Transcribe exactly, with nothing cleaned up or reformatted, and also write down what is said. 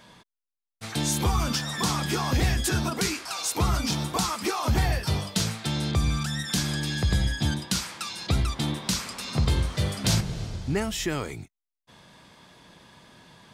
Sponge, bob your head to the beat. Sponge, bob your head. Now showing